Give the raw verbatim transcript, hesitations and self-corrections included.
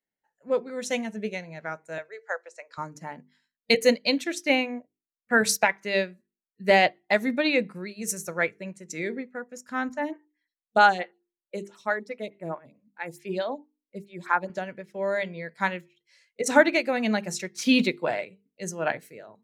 what we were saying at the beginning about the repurposing content, it's an interesting perspective that everybody agrees is the right thing to do, repurpose content, but it's hard to get going. I feel if you haven't done it before and you're kind of, it's hard to get going in like a strategic way is what I feel.